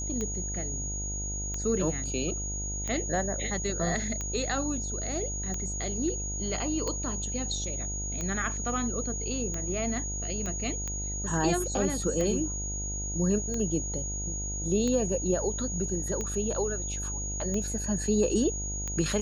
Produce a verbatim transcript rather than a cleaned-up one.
اللي بتتكلم. سوري يعني. اوكي. حلو. لا لا هتبقى اه ايه اول سؤال هتسأليه لأي قطة هتشوفيها في الشارع؟ لان انا عارفة طبعا القطط ايه مليانة في اي مكان، بس ايه اول سؤال هسأل هتسأليه؟ سؤال مهم جدا. ليه يا, ج... يا قطط بتلزقوا فيا اول ما بتشوفوني؟ انا نفسي افهم فيا ايه بيخلي